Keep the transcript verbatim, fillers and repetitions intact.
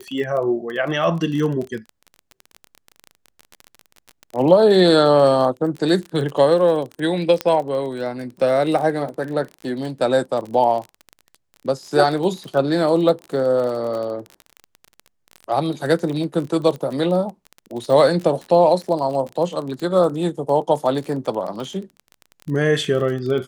فيها ويعني اقضي اليوم وكده. والله آه، عشان تلف في القاهرة في يوم ده صعب أوي، يعني أنت أقل حاجة محتاج لك يومين تلاتة أربعة. بس يعني بص خليني أقول لك آه، أهم الحاجات اللي ممكن تقدر تعملها، وسواء أنت رحتها أصلا أو ما رحتهاش قبل كده دي تتوقف عليك أنت بقى. ماشي. ماشي يا ريس، زي